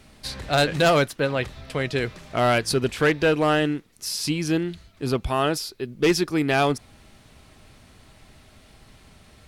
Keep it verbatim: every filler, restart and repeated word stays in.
Uh, no, it's been like twenty-two. All right, so the trade deadline season is upon us. It basically now